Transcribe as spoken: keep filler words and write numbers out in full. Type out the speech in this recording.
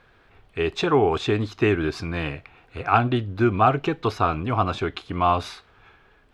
えー、チェロを教えに来ているですね、アンリ・ドゥ・マルケットさんにお話を聞きます。